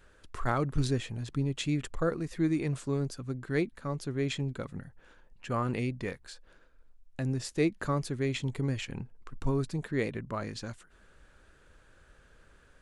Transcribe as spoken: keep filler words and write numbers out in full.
proud position has been achieved partly through the influence of a great conservation governor, John A. Dix, and the State Conservation Commission proposed and created by his effort.